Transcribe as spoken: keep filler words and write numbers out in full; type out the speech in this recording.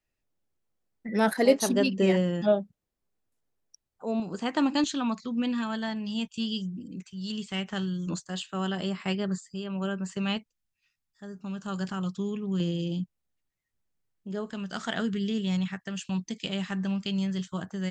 ما ساعتها خلِتش بجد بيك يعني، آه. وم وساعتها ما كانش لا مطلوب منها ولا إن هي تيجي تيجي لي ساعتها المستشفى ولا أي حاجة، بس هي مجرد ما سمعت خدت مامتها وجات على طول، والجو كان متأخر أوي بالليل يعني حتى مش منطقي أي حد ممكن ينزل في وقت زي